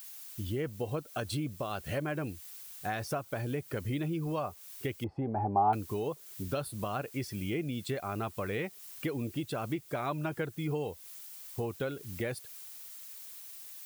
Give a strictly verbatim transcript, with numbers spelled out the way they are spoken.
ये बहुत अजीब बात है मैडम। ऐसा पहले कभी नहीं हुआ कि किसी मेहमान को दस बार इसलिए नीचे आना पड़े कि उनकी चाबी काम न करती हो। Hotel guest